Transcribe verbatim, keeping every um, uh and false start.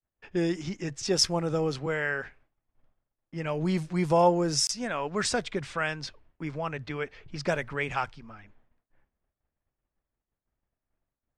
it's just one of those where, you know, we've we've always, you know, we're such good friends. We want to do it. He's got a great hockey mind.